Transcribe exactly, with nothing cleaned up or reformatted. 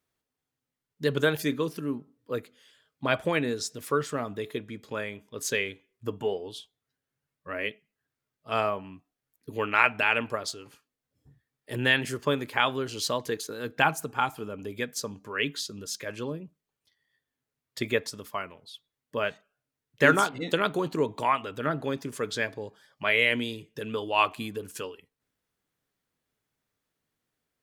Yeah, but then if they go through, like, my point is the first round they could be playing, let's say, the Bulls, right? Um, we're not that impressive. And then if you're playing the Cavaliers or Celtics, like, that's the path for them. They get some breaks in the scheduling to get to the finals. But they're it's, not it, they're not going through a gauntlet. They're not going through, for example, Miami, then Milwaukee, then Philly.